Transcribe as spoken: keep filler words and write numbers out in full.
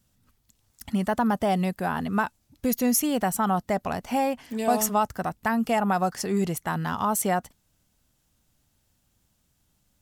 Niin tätä mä teen nykyään. Niin mä pystyn siitä sanoa Tepolle, että hei, Joo. voiko sä vatkata tämän kerman, voiko sä yhdistää nämä asiat.